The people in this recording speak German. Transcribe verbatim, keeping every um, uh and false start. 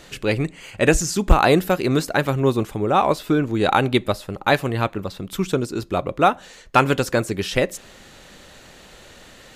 sprechen. Äh, das ist super einfach. Ihr müsst einfach nur so ein Formular ausfüllen, wo ihr angebt, was für ein iPhone ihr habt und was für ein Zustand es ist, bla bla bla. Dann wird das Ganze geschätzt.